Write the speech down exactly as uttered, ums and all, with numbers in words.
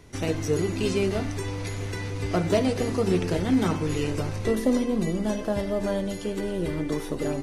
Subscribe जरूर कीजिएगा और बेल आइकन को हिट करना ना भूलिएगा। दोस्तों मैंने मूंग दाल का हलवा बनाने के लिए यहाँ दो सौ ग्राम